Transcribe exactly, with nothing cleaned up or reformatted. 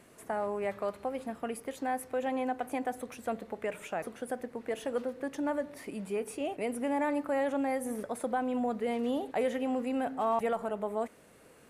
Stał jako odpowiedź na holistyczne spojrzenie na pacjenta z cukrzycą typu pierwszego. Cukrzyca typu pierwszego dotyczy nawet i dzieci, więc generalnie kojarzone jest z osobami młodymi, a jeżeli mówimy o wielochorobowości,